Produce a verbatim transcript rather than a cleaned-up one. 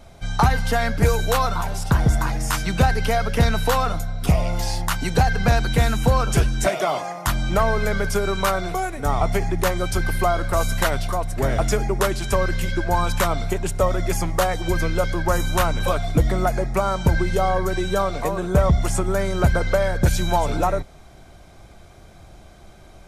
Ice chain, pure water. Ice, ice, ice. You got the cab, but can't afford them. Cash. You got the bag, but can't afford them. Take, take off. No limit to the money. money. No. I picked the gang up, took a flight across the country. Across the country. I took the waitress, told her keep the ones coming. Hit the store to get some backwoods and left the right running. Fuck. Looking like they blind, but we already on it. In the left with Celine, like that bag that she wanted. A lot of